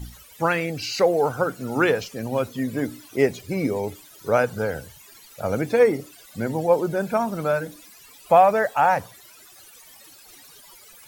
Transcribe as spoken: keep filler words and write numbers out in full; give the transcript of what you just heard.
sprained, sore, hurting wrist in what you do. It's healed right there. Now, let me tell you, remember what we've been talking about it. Father, I